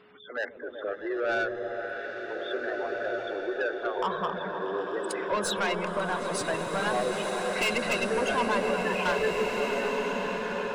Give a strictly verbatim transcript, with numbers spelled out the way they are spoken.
آها عذرخواهی میکنم عذرخواهی میکنم خیلی خیلی خوش آمدید.